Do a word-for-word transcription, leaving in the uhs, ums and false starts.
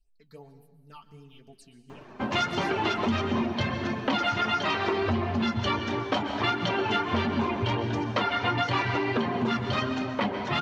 going, not being able to, you know.